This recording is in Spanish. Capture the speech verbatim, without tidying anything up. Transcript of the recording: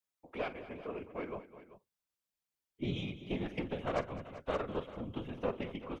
claves dentro del juego y tienes que empezar a conquistar los puntos estratégicos